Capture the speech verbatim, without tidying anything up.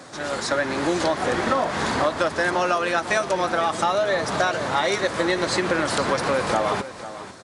Sobre ningún concepto. Nosotros tenemos la obligación como trabajadores de estar ahí defendiendo siempre nuestro puesto de trabajo.